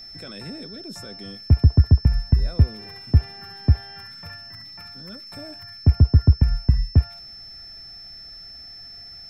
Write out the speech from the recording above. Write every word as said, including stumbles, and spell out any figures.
Kind of hit. Wait a second. Yo. Okay.